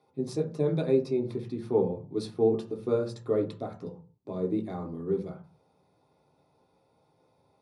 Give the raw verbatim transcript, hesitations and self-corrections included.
In September eighteen fifty-four was fought the first great battle by the Alma River.